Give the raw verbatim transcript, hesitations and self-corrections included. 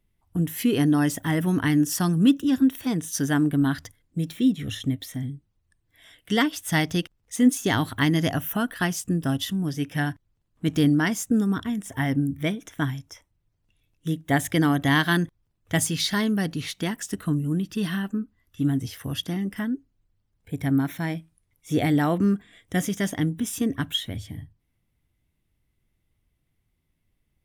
und für ihr neues Album einen Song mit ihren Fans zusammen gemacht, mit Videoschnipseln. Gleichzeitig sind sie ja auch einer der erfolgreichsten deutschen Musiker, mit den meisten Nummer eins Alben weltweit. Liegt das genau daran, dass sie scheinbar die stärkste Community haben, die man sich vorstellen kann? Peter Maffay: Sie erlauben, dass ich das ein bisschen abschwäche.